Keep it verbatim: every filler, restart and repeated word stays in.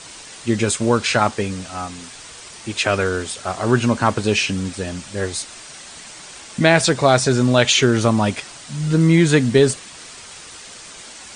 you're just workshopping um, each other's uh, original compositions, and there's master classes and lectures on like the music biz